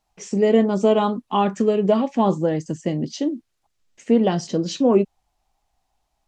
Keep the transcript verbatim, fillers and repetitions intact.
eksilere nazaran artıları daha fazlaysa senin için freelance çalışma uygun.